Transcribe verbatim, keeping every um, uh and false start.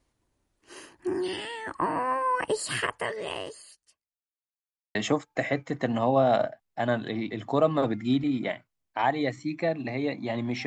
Oh, ich hatte recht. شفت حتة ان هو انا ال- الكرة اما بتجيلي يعني عالية سيكا اللي هي يعني مش